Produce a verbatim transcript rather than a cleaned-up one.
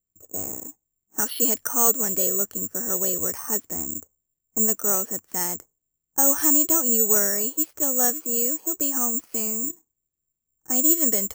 there, how she had called one day looking for her wayward husband, and the girls had said, "Oh, honey, don't you worry. He still loves you. He'll be home soon." I'd even been